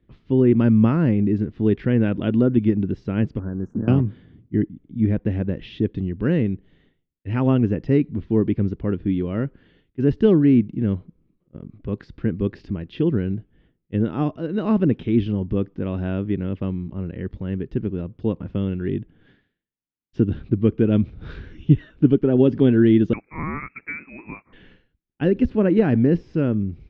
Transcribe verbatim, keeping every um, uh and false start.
fully, my mind isn't fully trained. I'd, I'd love to get into the science behind this. Yeah. Now you're, you have to have that shift in your brain. And how long does that take before it becomes a part of who you are? Because I still read, you know, um, books, print books to my children. And I'll, and I'll have an occasional book that I'll have, you know, if I'm on an airplane, but typically I'll pull up my phone and read. So the, the book that I'm, yeah, the book that I was going to read is like, I think it's what I, yeah, I miss, um,